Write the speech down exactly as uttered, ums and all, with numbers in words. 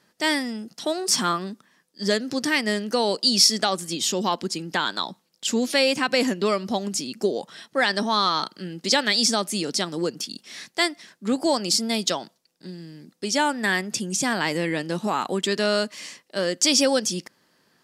但通常人不太能够意识到自己说话不经大脑，除非他被很多人抨击过，不然的话嗯，比较难意识到自己有这样的问题。但如果你是那种嗯比较难停下来的人的话，我觉得呃这些问题